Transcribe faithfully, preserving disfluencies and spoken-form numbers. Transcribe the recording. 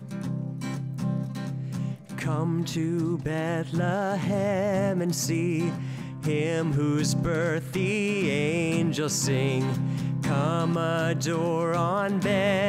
Come to Bethlehem and see Him whose birth the angels sing. Come adore on Bethlehem.